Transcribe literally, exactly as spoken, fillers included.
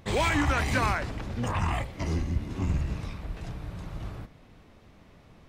Why you not die?